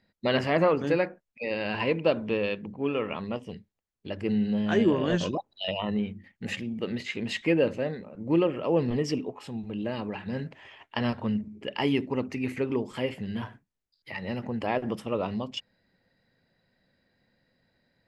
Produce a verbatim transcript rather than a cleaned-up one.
ما انا ساعتها قلت فاهم؟ لك آه، هيبدأ ب- بجولر عامة. لكن ايوه آه، ماشي. لا، يعني مش مش مش كده، فاهم؟ جولر اول ما نزل اقسم بالله يا عبد الرحمن، انا كنت اي كرة بتيجي في رجله وخايف منها. يعني انا كنت قاعد بتفرج على الماتش.